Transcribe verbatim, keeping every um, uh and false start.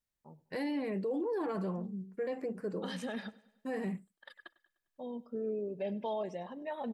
어, 네, 너무 잘하죠. 음, 블랙핑크도. 맞아요. 네. 어, 그 멤버 이제 한 명 한